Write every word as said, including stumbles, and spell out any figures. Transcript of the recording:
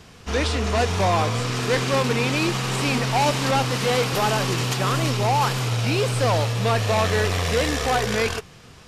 Mission Mud Bogs. Rick Romanini, seen all throughout the day, brought out his Johnny Law Diesel Mud Bogger. Didn't quite make it.